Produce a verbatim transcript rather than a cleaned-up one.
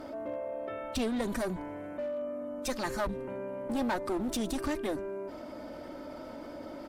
Triệu Lân Khân: Chắc là không, nhưng mà cũng chưa dứt khoát được.